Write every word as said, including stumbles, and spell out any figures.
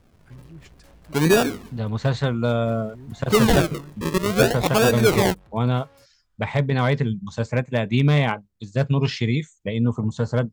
رجال ده مسلسل مسلسل مسلسل شكله وانا بحب نوعيه المسلسلات القديمه، يعني بالذات نور الشريف، لانه في المسلسلات